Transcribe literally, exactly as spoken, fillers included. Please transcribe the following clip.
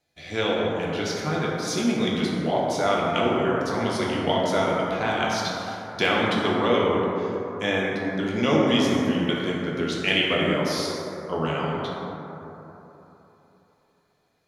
hill and just kind of seemingly just walks out of nowhere. It's almost like he walks out of the past down to the road, and there's no reason for you to think that there's anybody else around.